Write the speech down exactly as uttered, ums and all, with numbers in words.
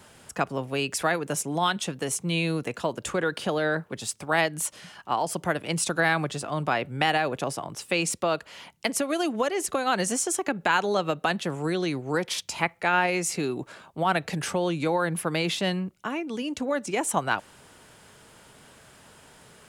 couple of weeks, right, with this launch of this new, they call it the Twitter killer, which is Threads, uh, also part of Instagram, which is owned by Meta, which also owns Facebook. And so really, what is going on? Is this just like a battle of a bunch of really rich tech guys who want to control your information? I lean towards yes on that.